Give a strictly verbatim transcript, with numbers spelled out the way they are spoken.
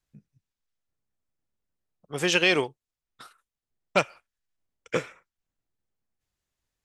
مفيش غيره.